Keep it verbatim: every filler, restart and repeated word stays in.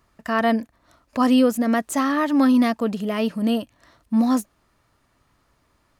कारण परियोजनामा चार महिनाको ढिलाइ हुने मज